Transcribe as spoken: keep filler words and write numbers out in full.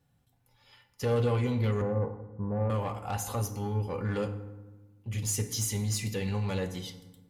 Theodor Ungerer meurt à Strasbourg le d'une septicémie suite à une longue maladie.